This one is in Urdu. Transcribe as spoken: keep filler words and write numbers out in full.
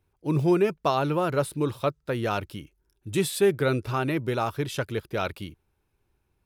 انہوں نے پالوا رسم الخط تیار کی جس سے گرنتھا نے بالآخر شکل اختیار کی۔